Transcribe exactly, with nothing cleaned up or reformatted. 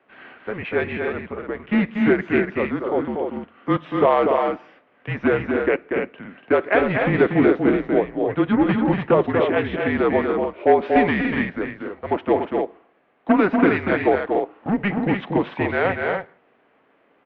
Zamieszanie meg kétszer-kétszázöt adott ötszáz tizenkettő. Tehát ennyiféle koleszterin van, mint hogy Rudi Gustából is ennyiféle van, ha színét nézem. Na most a koleszterinnek a Rubikus színe